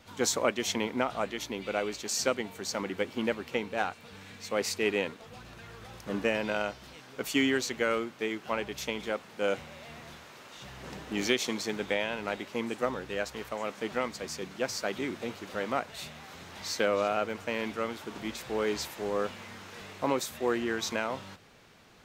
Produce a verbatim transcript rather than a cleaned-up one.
just auditioning, not auditioning, but I was just subbing for somebody, but he never came back, so I stayed in. And then uh, a few years ago, they wanted to change up the musicians in the band, and I became the drummer. They asked me if I want to play drums. I said, yes, I do. Thank you very much. So uh, I've been playing drums with the Beach Boys for almost four years now.